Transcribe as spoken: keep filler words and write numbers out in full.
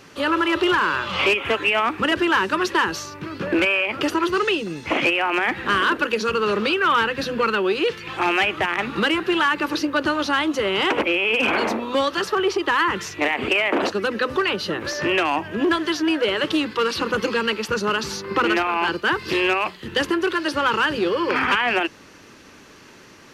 I a la Maria Pilar? Sí, sóc jo. Maria Pilar, com estàs? Bé. Que estaves dormint? Sí, home. Ah, perquè és hora de dormir, no? Ara que és un quart de vuit? Home, i tant. Maria Pilar, que fa cinquanta-dos anys, eh? Sí. Doncs moltes felicitats. Gràcies. Escolta'm, que em coneixes? No. No en tens ni idea de qui pot despertar trucant a aquestes hores per despertar-te? No. No. T'estem trucant des de la ràdio. Ah, doncs...